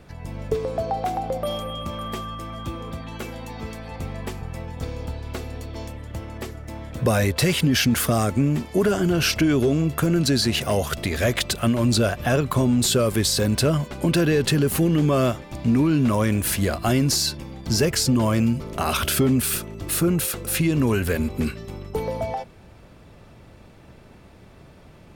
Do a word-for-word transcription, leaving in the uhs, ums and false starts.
Bei technischen Fragen oder einer Störung können Sie sich auch direkt an unser R C O M Service Center unter der Telefonnummer null neun vier eins sechs neun acht fünf fünf vier null wenden.